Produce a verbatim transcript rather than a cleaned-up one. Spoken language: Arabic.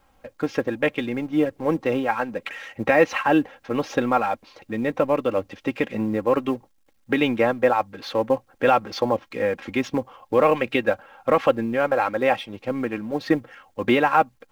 قصه الباك اليمين ديت منتهيه عندك. انت عايز حل في نص الملعب، لان انت برضه لو تفتكر ان برضه بيلينجهام بيلعب باصابه بيلعب باصابه في في جسمه، ورغم كده رفض انه يعمل عمليه عشان يكمل الموسم، وبيلعب